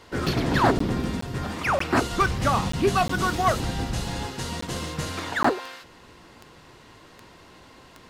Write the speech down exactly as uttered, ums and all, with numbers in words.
Good job! Keep up the good work!